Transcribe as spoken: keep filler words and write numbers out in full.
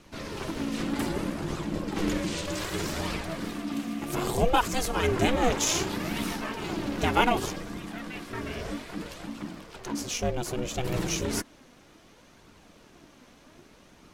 Warum macht er so einen Damage? Der war doch... Das ist schön, dass du mich dann hier beschießt.